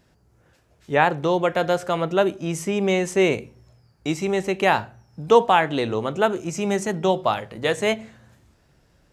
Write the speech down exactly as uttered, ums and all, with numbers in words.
यार दो बटा दस का मतलब इसी में से इसी में से क्या दो पार्ट ले लो, मतलब इसी में से दो पार्ट। जैसे